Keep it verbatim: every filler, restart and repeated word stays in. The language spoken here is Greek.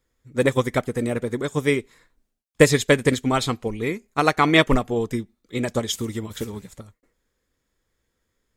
Δεν έχω δει κάποια ταινία, ρε παιδί μου. Έχω δει τέσσερις πέντε ταινίες που μου άρεσαν πολύ, αλλά καμία που να πω ότι είναι το αριστούργημα, ξέρω εγώ κι αυτά.